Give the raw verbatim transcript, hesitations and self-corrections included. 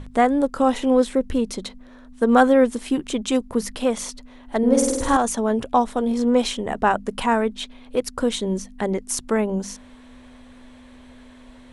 Then the caution was repeated. The mother of the future Duke was kissed, and Mister Palliser went off on his mission about the carriage, its cushions, and its springs.